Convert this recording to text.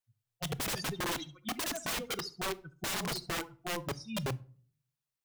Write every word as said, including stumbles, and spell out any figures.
a defensive situation, but you get to feel for the sport, the flow of the sport, the flow of the season.